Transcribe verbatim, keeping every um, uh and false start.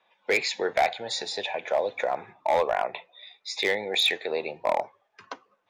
Brakes were vacuum-assisted hydraulic drum all-around, steering recirculating ball.